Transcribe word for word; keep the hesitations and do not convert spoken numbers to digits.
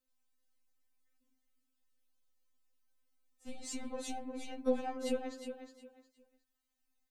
cien por ciento